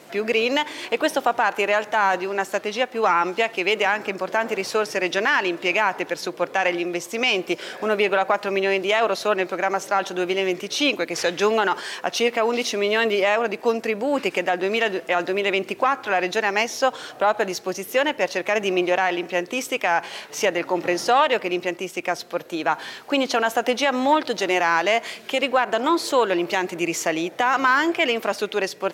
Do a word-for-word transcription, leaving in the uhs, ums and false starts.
più green, e questo fa parte in realtà di una strategia più ampia che vede anche importanti risorse regionali impiegate per supportare gli investimenti, uno virgola quattro milioni di euro solo nel programma Stralcio duemilaventicinque, che si aggiungono a circa undici milioni di euro di contributi che dal duemila al duemilaventiquattro la Regione ha messo proprio a disposizione per cercare di migliorare l'impiantistica sia del comprensorio che l'impiantistica sportiva. Quindi c'è una strategia molto generale che riguarda non solo gli impianti di risalita ma anche le infrastrutture sportive